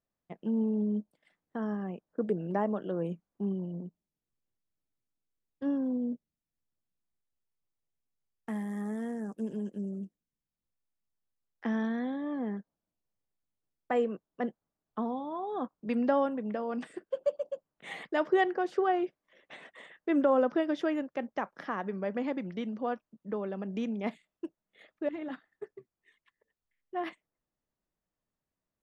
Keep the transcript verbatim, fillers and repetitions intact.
อืม ใช่ คือบิ่มได้หมดเลย อืม อืม อา อือ ๆ ๆ อา ไป มัน อ๋อ บิ่มโดน บิ่มโดน แล้วเพื่อนก็ช่วย บิ่มโดน แล้วเพื่อนก็ช่วยกัน กันจับขาบิ่มไว้ไม่ให้บิ่มดิ้น เพราะว่าโดนแล้วมันดิ้นไง เพื่อให้เรา ใช่